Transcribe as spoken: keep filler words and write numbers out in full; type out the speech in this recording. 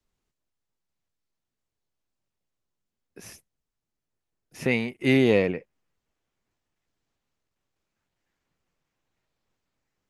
S- Sim, e ele.